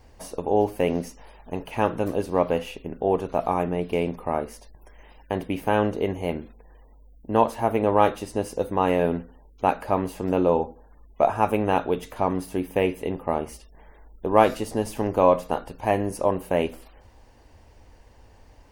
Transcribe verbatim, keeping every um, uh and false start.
of all things, and count them as rubbish, in order that I may gain Christ, and be found in him, not having a righteousness of my own that comes from the law, but having that which comes through faith in Christ, the righteousness from God that depends on faith,